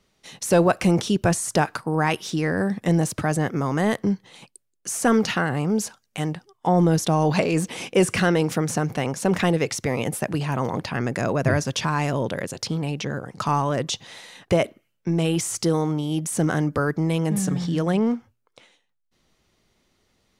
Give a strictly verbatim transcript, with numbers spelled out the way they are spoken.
So what can keep us stuck right here in this present moment sometimes and almost always is coming from something, some kind of experience that we had a long time ago, whether as a child or as a teenager or in college, that may still need some unburdening and mm. some healing.